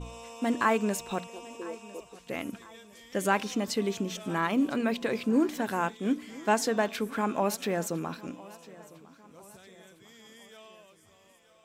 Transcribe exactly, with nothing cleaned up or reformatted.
mein eigenes Podcast vorzustellen. Da sage ich natürlich nicht nein und möchte euch nun verraten, was wir bei True Crime Austria so machen.